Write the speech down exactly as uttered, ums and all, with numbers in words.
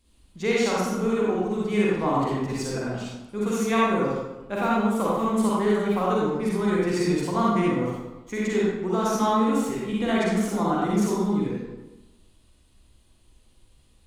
C şahsı böyle okudu diye bu anketi test ederler. Yoksa şu yapmıyor. Efendim Mustafa, Mustafa yazan ifade bu. Biz buna göre test ediyoruz falan demiyor. Çünkü buradan sınav veriyoruz ki ilk denerci Müslümanlar demiş olduğu gibi